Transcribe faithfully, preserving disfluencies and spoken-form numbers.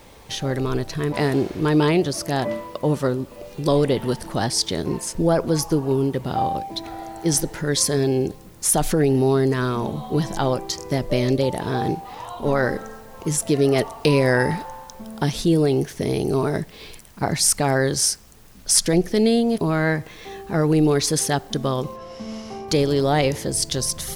Short amount of time, and my mind just got overloaded with questions. What was the wound about? Is the person suffering more now without that Band-Aid on? Or is giving it air a healing thing? Or are scars strengthening? Or are we more susceptible? Daily life is just